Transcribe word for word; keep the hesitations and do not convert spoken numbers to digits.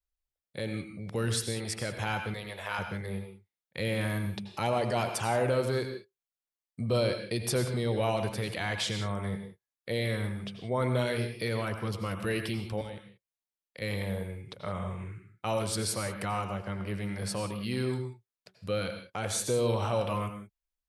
and worse things kept happening and happening. And I like got tired of it, but it took me a while to take action on it. And one night it like was my breaking point. And um, I was just like, God, like I'm giving this all to you, but I still held on